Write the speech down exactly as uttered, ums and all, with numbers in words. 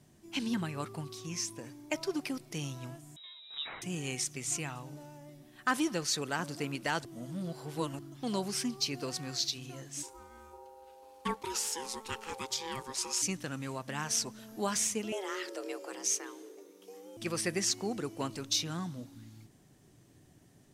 É minha maior conquista. É tudo o que eu tenho. Você é especial. A vida ao seu lado tem me dado um rumo, um novo sentido aos meus dias. Eu preciso que a cada dia você sinta no meu abraço o acelerar do meu coração. Que você descubra o quanto eu te amo.